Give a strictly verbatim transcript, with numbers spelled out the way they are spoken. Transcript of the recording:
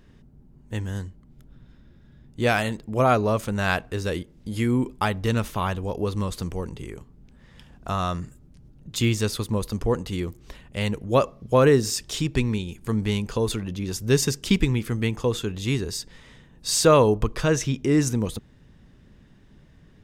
Amen. Yeah, and what I love from that is that you identified what was most important to you. Um, Jesus was most important to you. And what what is keeping me from being closer to Jesus? This is keeping me from being closer to Jesus. So, because he is the most